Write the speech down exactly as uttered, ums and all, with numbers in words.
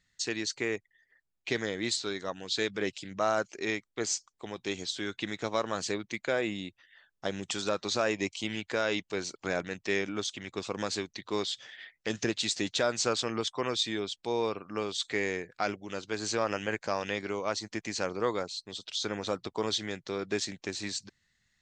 series que, que me he visto, digamos, eh, Breaking Bad, eh, pues como te dije, estudio química farmacéutica y hay muchos datos ahí de química y pues realmente los químicos farmacéuticos, entre chiste y chanza, son los conocidos por los que algunas veces se van al mercado negro a sintetizar drogas. Nosotros tenemos alto conocimiento de síntesis